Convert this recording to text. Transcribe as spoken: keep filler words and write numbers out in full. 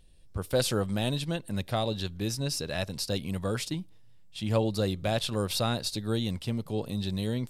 professor of management in the College of Business at Athens State University. She holds a Bachelor of Science degree in chemical engineering